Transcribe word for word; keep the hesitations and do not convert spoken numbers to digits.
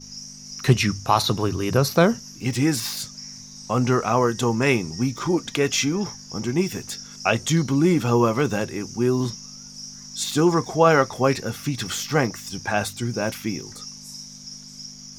Could you possibly lead us there? It is under our domain. We could get you underneath it. I do believe, however, that it will still require quite a feat of strength to pass through that field.